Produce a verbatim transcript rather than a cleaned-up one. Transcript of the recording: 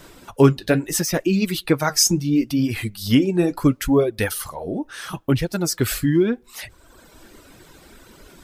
Und dann ist es ja ewig gewachsen, die, die Hygienekultur der Frau. Und ich habe dann das Gefühl,